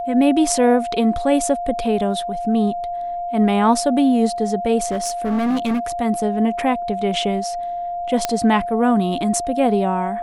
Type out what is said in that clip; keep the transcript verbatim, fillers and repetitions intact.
It may be served in place of potatoes with meat, and may also be used as a basis for many inexpensive and attractive dishes, just as macaroni and spaghetti are.